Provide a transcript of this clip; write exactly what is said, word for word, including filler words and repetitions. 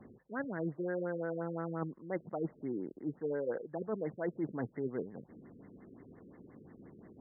One is uh, McSpicy. Is uh, double McSpicy is my favorite. You know.